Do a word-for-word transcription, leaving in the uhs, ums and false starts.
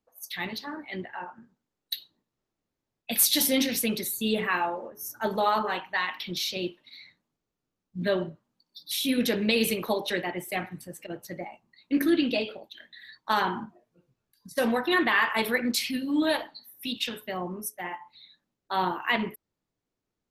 Chinatown, and um, it's just interesting to see how a law like that can shape the huge, amazing culture that is San Francisco today, including gay culture. Um, so I'm working on that. I've written two feature films that uh, I'm